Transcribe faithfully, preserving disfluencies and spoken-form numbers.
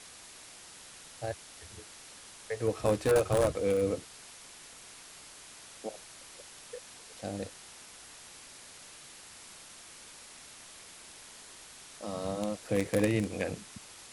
ใช่ไปดู คัลเจอร์ เขาแบบเออแบบใช่อ่าเคยเคยได้ยินเหมือนกัน